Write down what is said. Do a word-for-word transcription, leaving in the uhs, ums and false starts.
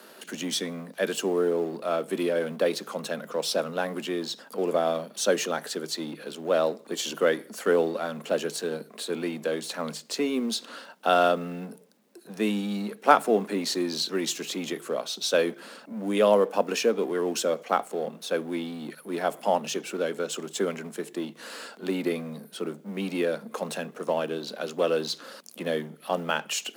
producing editorial, uh, video and data content across seven languages, all of our social activity as well, which is a great thrill and pleasure to, to lead those talented teams. Um, The platform piece is really strategic for us. So we are a publisher, but we're also a platform. So we we have partnerships with over sort of two hundred fifty leading sort of media content providers, as well as, you know, unmatched